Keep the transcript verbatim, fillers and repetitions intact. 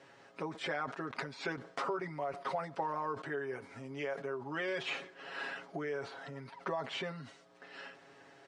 Those chapters consider pretty much twenty-four hour period, and yet they're rich with instruction